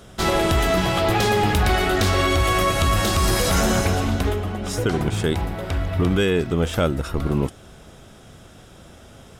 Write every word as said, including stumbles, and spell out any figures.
ستړي مشئ. لومبی د مشال د خبرونو